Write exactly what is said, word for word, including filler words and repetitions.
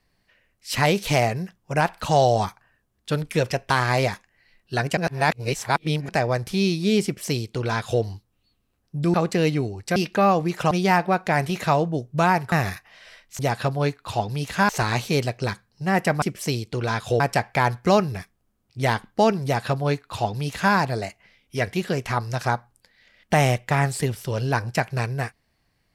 ใช้แขนรัดคอจนเกือบจะตายอ่ะหลังจากนั้นไอ้สครับมีตั้งแต่วันที่ยี่สิบสี่ตุลาคมดูเขาเจออยู่เจ้าหน้าที่ก็วิเคราะห์ไม่ยากว่าการที่เขาบุกบ้านอยากขโมยของมีค่าสาเหตุหลักๆน่าจะมาสิบสี่ตุลาคมมาจากการปล้นน่ะอยากปล้นอยากขโมยของมีค่านั่นแหละอย่างที่เคยทำนะครับแต่การสืบสวนหลังจากนั้นน่ะ